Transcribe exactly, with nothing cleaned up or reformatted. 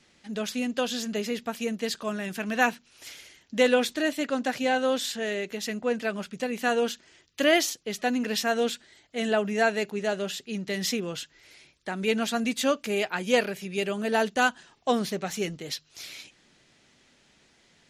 doscientos sesenta y seis pacientes con la enfermedad. De los trece contagiados eh, que se encuentran hospitalizados, tres están ingresados en la unidad de cuidados intensivos. También nos han dicho que ayer recibieron el alta once pacientes.